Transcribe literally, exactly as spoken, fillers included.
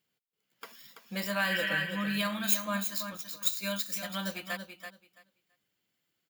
Més avall de Canmore hi ha unes quantes construccions que semblen habitatges.